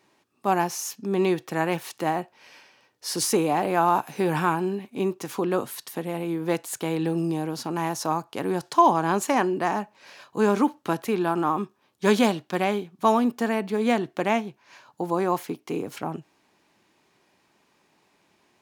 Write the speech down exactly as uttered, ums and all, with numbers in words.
Bara minuter efter så ser jag hur han inte får luft, för det är ju vätska i lungor och såna här saker. Och jag tar hans händer och jag ropar till honom: jag hjälper dig, var inte rädd, jag hjälper dig. Och vad jag fick det ifrån.